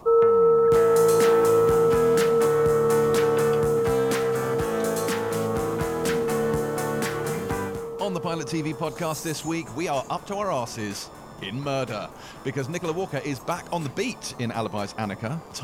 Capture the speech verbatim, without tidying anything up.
On the Pilot T V podcast this week, we are up to our arses in murder, because Nicola Walker is back on the beat in Alibi's Annika.